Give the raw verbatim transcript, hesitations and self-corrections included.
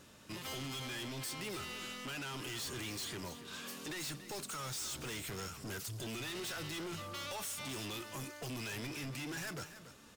ondernemend Diemen. Mijn naam is Rien Schimmel. In deze podcast spreken we met ondernemers uit Diemen of die onder, een onderneming in Diemen hebben.